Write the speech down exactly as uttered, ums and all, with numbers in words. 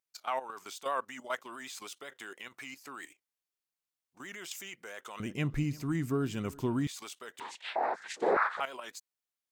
Hour of the Star B. Y. Clarice Lispector M P three. Readers' feedback on the M P three version of Clarice Lispector highlights